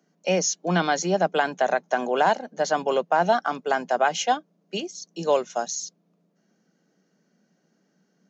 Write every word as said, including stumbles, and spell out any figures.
És una masia de planta rectangular desenvolupada en planta baixa, pis i golfes.